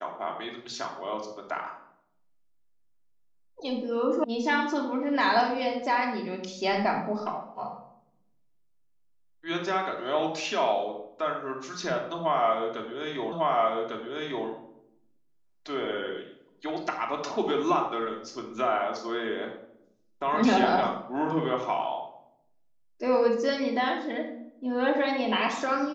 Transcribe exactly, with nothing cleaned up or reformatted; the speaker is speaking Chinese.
想法，没怎么想过要怎么打。你比如说，你上次不是拿了预言家，你就体验感不好吗？预言家感觉要跳，但是之前的话感觉有的话感觉有对有打的特别烂的人存在，所以当时体验感不是特别好。对，我记得你当时有的时候你拿双